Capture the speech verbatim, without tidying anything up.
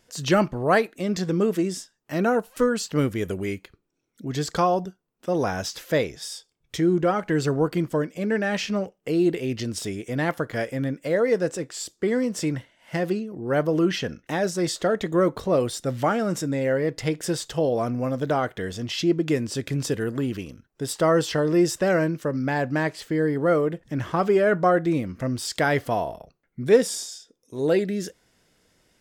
Let's jump right into the movies and our first movie of the week, which is called The Last Face. Two doctors are working for an international aid agency in Africa in an area that's experiencing heavy revolution. As they start to grow close, the violence in the area takes its toll on one of the doctors, and she begins to consider leaving. This stars Charlize Theron from Mad Max Fury Road and Javier Bardem from Skyfall. This, ladies